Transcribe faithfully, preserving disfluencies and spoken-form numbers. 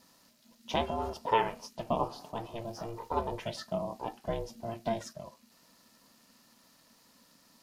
Chamberlain's parents divorced when he was in elementary school at Greensboro Day School.